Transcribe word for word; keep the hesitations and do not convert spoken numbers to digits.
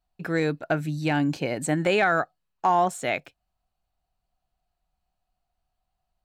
group of young kids, and they are all sick.